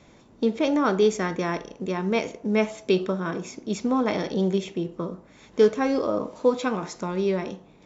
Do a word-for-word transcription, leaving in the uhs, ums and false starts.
in fact nowadays ah their their maths maths paper ha is is more like a english paper they will tell you a whole chunk of story right